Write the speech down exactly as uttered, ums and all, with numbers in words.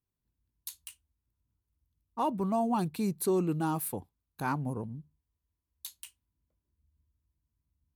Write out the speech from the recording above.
Ọ bụ n'ọnwa nke itoolu n'afọ ka a mụrụ m.